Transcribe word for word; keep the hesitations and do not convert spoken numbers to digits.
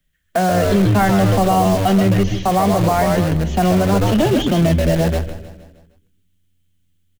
Ee, internet falan, Anubis falan da vardı gibi. Sen onları hatırlıyor musun o mapleri?